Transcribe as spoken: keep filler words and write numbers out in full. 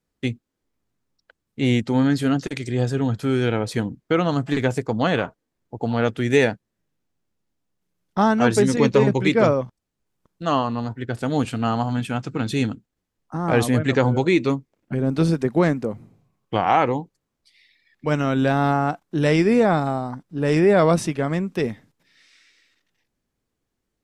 Sí. Y tú me mencionaste que querías hacer un estudio de grabación, pero no me explicaste cómo era o cómo era tu idea. Ah, A no, ver si me pensé que te cuentas había un poquito. explicado. No, no me explicaste mucho, nada más me mencionaste por encima. A ver Ah, si me bueno, explicas un pero, poquito. pero entonces te cuento. Claro. Bueno, la, la idea, la idea básicamente